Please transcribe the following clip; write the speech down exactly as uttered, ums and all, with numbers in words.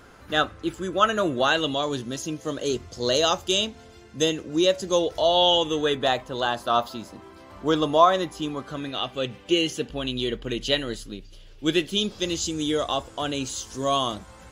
Now, if we want to know why Lamar was missing from a playoff game, then we have to go all the way back to last offseason, where Lamar and the team were coming off a disappointing year, to put it generously, with the team finishing the year off on a strong